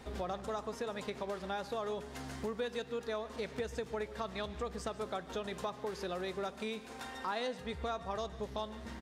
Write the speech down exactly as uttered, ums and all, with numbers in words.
প্ৰদান কৰা হৈছিল আমি সেই খবৰ জনাই আছোঁ আৰু পূৰ্বে যেহেতু তেওঁ এ পি এছ চি পৰীক্ষা নিয়ন্ত্ৰক হিচাপে কাৰ্যনিৰ্বাহ কৰিছিল আৰু এইগৰাকী আই এছ বিষয়া ভাৰত ভূষণ